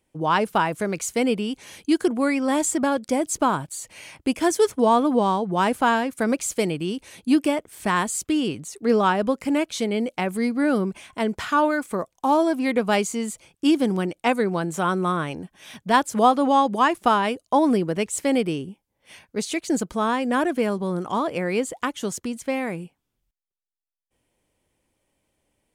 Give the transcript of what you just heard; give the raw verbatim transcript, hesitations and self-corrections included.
Wi-Fi from Xfinity, you could worry less about dead spots. Because with wall-to-wall Wi-Fi from Xfinity, you get fast speeds, reliable connection in every room, and power for all of your devices, even when everyone's online. That's wall-to-wall Wi-Fi only with Xfinity. Restrictions apply, not available in all areas. Actual speeds vary.